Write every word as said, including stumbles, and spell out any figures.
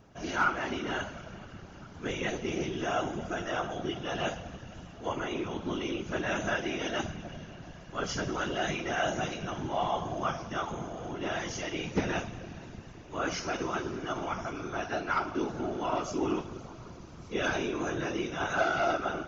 في أعمالنا، من يهده الله فلا مضل له ومن يضلل فلا هادي له، وأشهد أن لا إله إلا الله وحده لا شريك له، وأشهد أن محمدا عبده ورسوله. يا أيها الذين آمنوا